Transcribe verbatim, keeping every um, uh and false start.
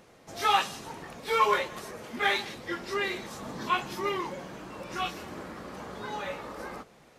Just do it! Make your dreams come true! Just